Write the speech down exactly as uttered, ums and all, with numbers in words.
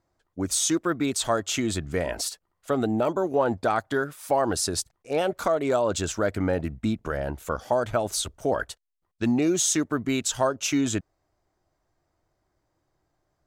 With SuperBeets Heart Chews Advanced, from the number one doctor, pharmacist, and cardiologist recommended beet brand for heart health support, the new SuperBeets Heart Chews Advanced